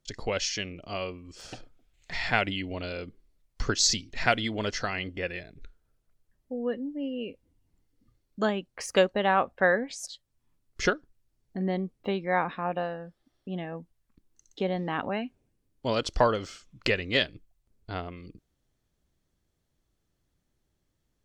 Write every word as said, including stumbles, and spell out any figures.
the question of how do you want to proceed? How do you want to try and get in? Wouldn't we, like, scope it out first? Sure. And then figure out how to, you know, get in that way? Well, that's part of getting in. Um,